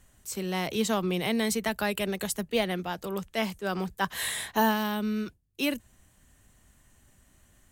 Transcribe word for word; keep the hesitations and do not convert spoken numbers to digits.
silleen isommin. Ennen sitä kaiken näköistä pienempää tullut tehtyä, mutta äm, ir-